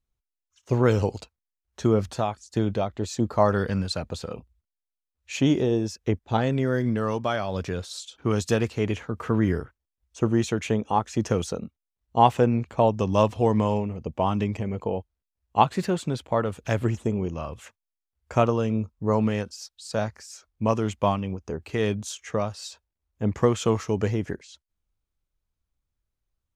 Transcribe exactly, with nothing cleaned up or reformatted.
thrilled to have talked to Doctor Sue Carter in this episode. She is a pioneering neurobiologist who has dedicated her career to researching oxytocin, often called the love hormone or the bonding chemical. Oxytocin is part of everything we love. Cuddling, romance, sex, mothers bonding with their kids, trust, and pro-social behaviors.